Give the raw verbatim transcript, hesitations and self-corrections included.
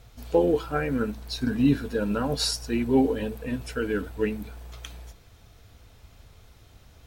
Paul Heyman to leave the announce table and enter the ring.